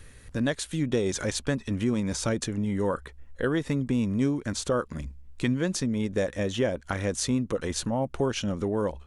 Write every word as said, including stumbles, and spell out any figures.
The next few days I spent in viewing the sights of New York, everything being new and startling, convincing me that as yet I had seen but a small portion of the world.